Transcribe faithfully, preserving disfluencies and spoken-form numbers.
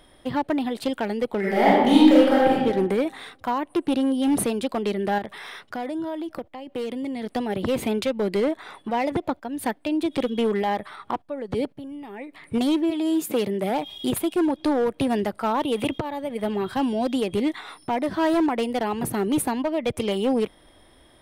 வளைகாப்பு நிகழ்ச்சியில் கலந்து கொள்ள இருந்து காட்டு பிரிங்கியும் சென்று கொண்டிருந்தார். கடுங்காலி கொட்டாய் பேருந்து நிறுத்தம் அருகே சென்றபோது வலது பக்கம் சட்டென்று திரும்பியுள்ளார். அப்பொழுது பின்னால் நெய்வேலியை சேர்ந்த இசைக்குமுத்து ஓட்டி வந்த கார் எதிர்பாராத விதமாக மோதியதில் படுகாயம் அடைந்த ராமசாமி சம்பவ இடத்திலேயே உயிர்